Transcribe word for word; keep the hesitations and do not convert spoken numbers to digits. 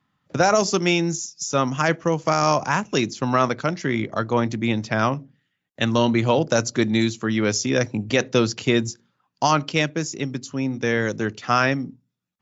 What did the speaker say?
But that also means some high-profile athletes from around the country are going to be in town. And lo and behold, that's good news for U S C. That can get those kids on campus in between their, their time